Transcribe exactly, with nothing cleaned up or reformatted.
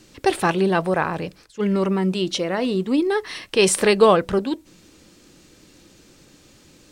per farli lavorare. Sul Normandie c'era Edwin che stregò il produttore